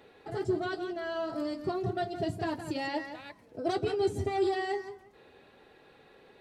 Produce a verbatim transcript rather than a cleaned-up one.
Zwracać uwagi na kontrmanifestacje. Robimy swoje.